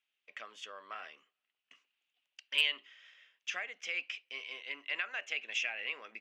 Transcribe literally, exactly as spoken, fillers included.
that comes to our mind. And try to take, and, and, and I'm not taking a shot at anyone,